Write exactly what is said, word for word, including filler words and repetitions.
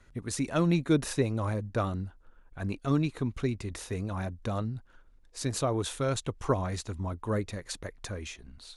It was the only good thing I had done, and the only completed thing I had done since I was first apprised of my great expectations.